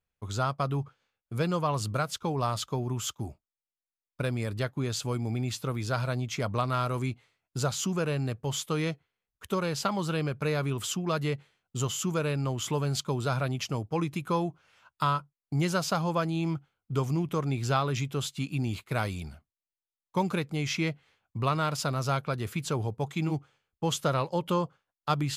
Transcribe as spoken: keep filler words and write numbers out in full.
západu venoval s bratskou láskou Rusku. Premiér ďakuje svojmu ministrovi zahraničia Blanárovi za suverénne postoje, ktoré samozrejme prejavil v súlade so suverénnou slovenskou zahraničnou politikou a nezasahovaním do vnútorných záležitostí iných krajín. Konkrétnejšie, Blanár sa na základe Ficovho pokynu postaral o to, aby